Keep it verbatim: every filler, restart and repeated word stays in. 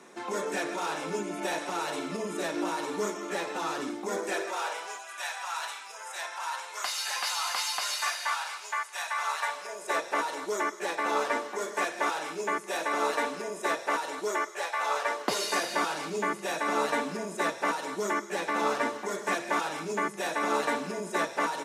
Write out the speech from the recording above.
Work that body, move that body, move that body, work that body, work that body, move that body, move that body, work that body, move that body, work that body, work that body, move that body, move that body, work that body, work that body, move that body, move that body, work that body, work that body, move that body, move that body.